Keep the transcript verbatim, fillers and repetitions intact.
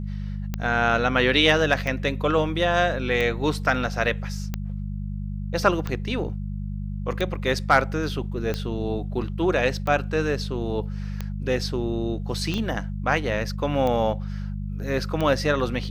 A la mayoría de la gente en Colombia le gustan las arepas. Es algo objetivo. ¿Por qué? Porque es parte de su, de su cultura, es parte de su, de su cocina. Vaya, es como, es como decir a los mexicanos.